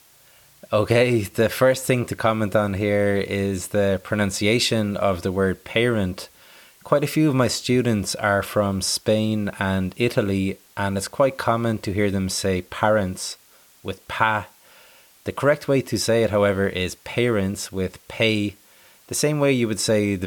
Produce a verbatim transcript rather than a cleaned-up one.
Okay, the first thing to comment on here is the pronunciation of the word parent. Quite a few of my students are from Spain and Italy, and it's quite common to hear them say parents with pa. The correct way to say it, however, is parents with pay, the same way you would say the